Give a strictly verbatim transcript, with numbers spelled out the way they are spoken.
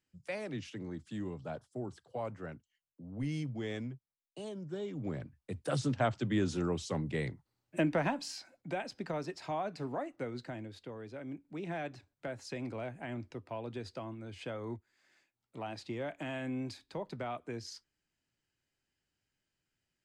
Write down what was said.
vanishingly few of that fourth quadrant, we win and they win. It doesn't have to be a zero-sum game. And perhaps that's because it's hard to write those kind of stories. I mean, we had Beth Singler, anthropologist, on the show last year and talked about this